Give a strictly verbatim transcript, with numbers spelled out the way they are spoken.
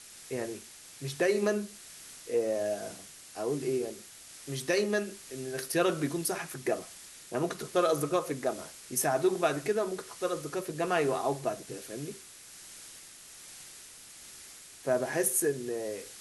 يعني مش دايما، آه، اقول ايه يعني، مش دايما ان اختيارك بيكون صح في الجامعه. يعني ممكن تختار اصدقاء في الجامعه يساعدوك بعد كده، ممكن تختار اصدقاء في الجامعه يوقعوك بعد كده، فاهمني؟ فبحس ان